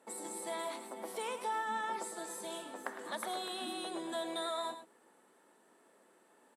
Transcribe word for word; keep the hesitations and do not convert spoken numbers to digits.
ficarse assim, mas ainda não.